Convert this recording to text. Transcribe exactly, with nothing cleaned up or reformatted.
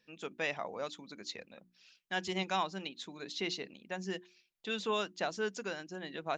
你准备好我要出这个钱了，那今天刚好是你出的，谢谢你。但是就是说，假设这个人真的就发